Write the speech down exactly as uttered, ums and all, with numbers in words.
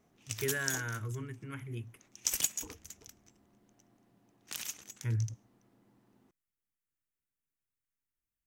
كده اظن اتنين واحد ليك. حلو.